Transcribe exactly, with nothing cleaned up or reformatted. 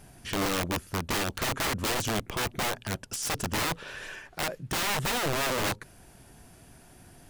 Uh, with the Dale Coker, advisory partner at Citadel. Uh, Dale, very well.